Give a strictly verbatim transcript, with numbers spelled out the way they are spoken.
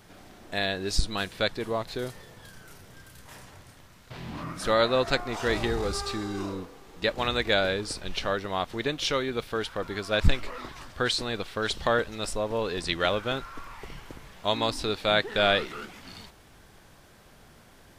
And this is my infected walkthrough. So our little technique right here was to get one of the guys and charge him off. We didn't show you the first part because I think personally the first part in this level is irrelevant. Almost to the fact that